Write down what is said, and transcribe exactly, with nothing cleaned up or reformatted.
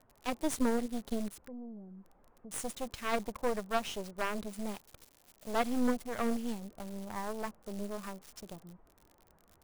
At this moment he came springing in. His sister tied the cord of rushes round his neck, led him with her own hand, and they all left the little house together.